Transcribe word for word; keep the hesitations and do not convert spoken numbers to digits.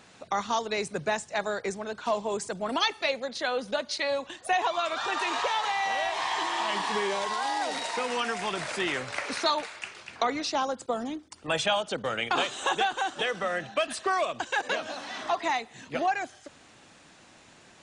our holidays, the best ever, is one of the co-hosts of one of my favorite shows, The Chew. Say hello to Clinton Kelly. Hi, sweetheart. So wonderful to see you. So, are your shallots burning? My shallots are burning. They, they're burned, but screw them. Yep. Okay, yep. What are...